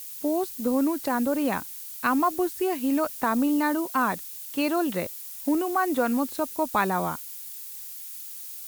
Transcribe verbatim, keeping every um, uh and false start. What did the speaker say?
ᱯᱳᱥ-ᱫᱷᱚᱱᱩ ᱪᱟᱸᱫᱳ ᱨᱮᱭᱟᱜ ᱟᱸᱵᱟᱵᱟᱹᱥᱤᱭᱟᱹ ᱦᱤᱞᱳᱜ ᱛᱟᱢᱤᱞᱱᱟᱲᱩ ᱟᱨ ᱠᱮᱨᱚᱞ ᱨᱮ ᱦᱚᱱᱩᱢᱟᱱ ᱡᱚᱱᱢᱳᱛᱥᱚᱵᱽ ᱠᱚ ᱯᱟᱞᱟᱣᱼᱟ ᱾